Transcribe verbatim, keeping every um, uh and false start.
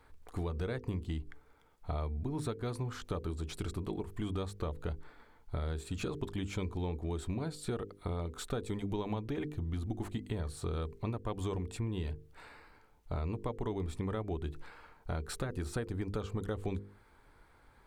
квадратненький. Был заказан в Штатах за четыреста долларов плюс доставка. Сейчас подключен к Long Voice Master. Кстати, у них была моделька без буковки S. Она по обзорам темнее. Ну, попробуем с ним работать. Кстати, с сайта Vintage Microphone